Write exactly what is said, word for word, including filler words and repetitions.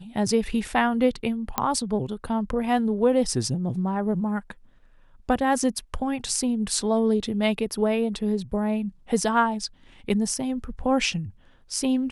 as if he found it impossible to comprehend the witticism of my remark. But as its point seemed slowly to make its way into his brain, his eyes, in the same proportion, seemed